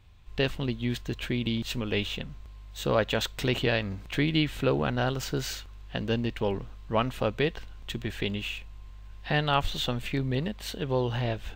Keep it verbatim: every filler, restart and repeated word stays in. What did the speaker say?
definitely use the three D simulation. So I just click here in three D flow analysis, and then it will run for a bit to be finished. And after some few minutes it will have